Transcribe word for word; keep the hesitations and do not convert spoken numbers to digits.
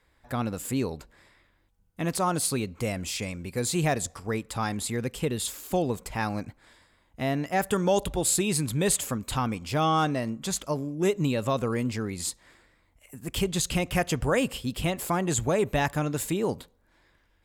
onto the field. And it's honestly a damn shame because he had his great times here. The kid is full of talent. And after multiple seasons missed from Tommy John and just a litany of other injuries, the kid just can't catch a break. He can't find his way back onto the field.